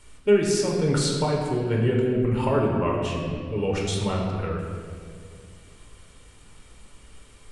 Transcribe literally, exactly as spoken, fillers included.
There is something spiteful and yet open-hearted about you, Aloysius smiled at her.